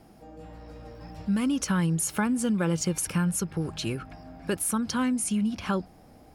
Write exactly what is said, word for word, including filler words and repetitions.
Many times, friends and relatives can support you, but sometimes you need help